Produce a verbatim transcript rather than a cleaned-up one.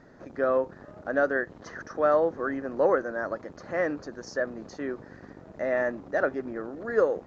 could go another twelve or even lower than that, like a ten to the seventy-two, and that'll give me a real